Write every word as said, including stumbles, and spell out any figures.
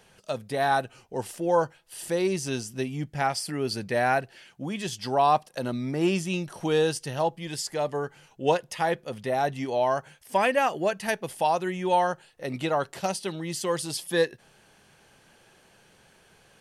of dad, or four phases that you pass through as a dad. We just dropped an amazing quiz to help you discover what type of dad you are, find out what type of father you are, and get our custom resources fit